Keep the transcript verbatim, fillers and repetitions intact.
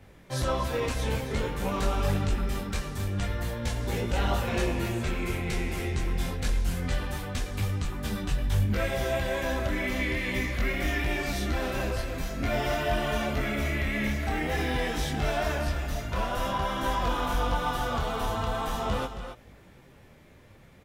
So it's a good one, without any need. Merry Christmas, Merry Christmas. Ah.